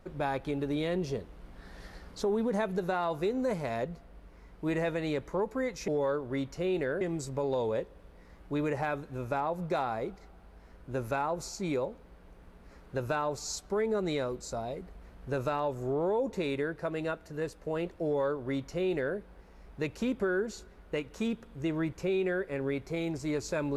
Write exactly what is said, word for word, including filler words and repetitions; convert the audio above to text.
back into the engine. So we would have the valve in the head, we'd have any appropriate or retainer shims below it, we would have the valve guide, the valve seal, the valve spring on the outside, the valve rotator coming up to this point or retainer, the keepers that keep the retainer and retains the assembly